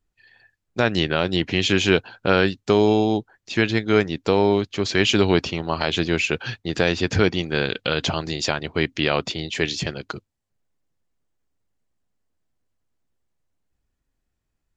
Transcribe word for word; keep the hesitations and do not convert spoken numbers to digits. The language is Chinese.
那你呢？你平时是呃都听这歌，你都就随时都会听吗？还是就是你在一些特定的呃场景下，你会比较听薛之谦的歌？